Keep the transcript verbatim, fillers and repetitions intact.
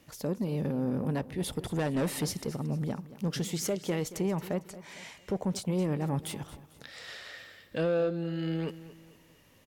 personnes et euh, on a pu se retrouver à neuf et c'était vraiment bien. Donc je suis celle qui est restée en fait pour continuer euh, l'aventure. Euh...